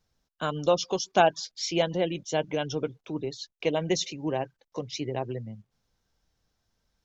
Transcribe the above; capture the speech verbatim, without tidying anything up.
A ambdós costats s'hi han realitzat grans obertures que l'han desfigurat considerablement.